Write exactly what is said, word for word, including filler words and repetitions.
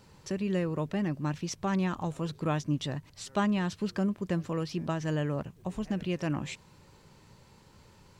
Țările europene, cum ar fi Spania, au fost groaznice. Spania a spus că nu putem folosi bazele lor. Au fost neprietenoși.